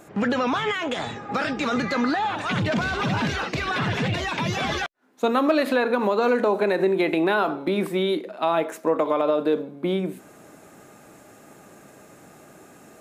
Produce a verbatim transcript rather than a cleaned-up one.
விடுவோமா நாங்க வரட்டி வந்துட்டோம்ல. ஸோ நம்ம லிஸ்ட்டில் இருக்க முதல் டோக்கன் எதுன்னு கேட்டிங்கன்னா பிசிஎக்ஸ் ப்ரோட்டோகால், அதாவது பி